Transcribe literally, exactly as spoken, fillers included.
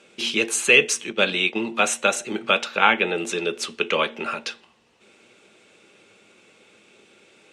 jetzt selbst überlegen, was das im übertragenen Sinne zu bedeuten hat.